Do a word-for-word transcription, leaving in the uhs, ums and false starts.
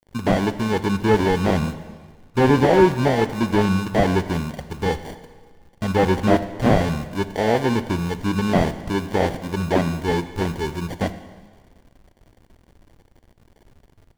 by looking at inferior men, there is always more to be gained by looking at the best, and there is not time with all the looking of human life to exhaust even one great painter's instruction.